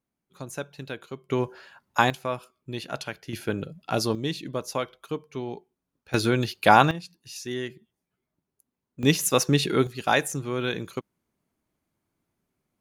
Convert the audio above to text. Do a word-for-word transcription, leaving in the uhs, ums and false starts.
Konzept hinter Krypto einfach nicht attraktiv finde. Also mich überzeugt Krypto persönlich gar nicht. Ich sehe nichts, was mich irgendwie reizen würde in Krypto.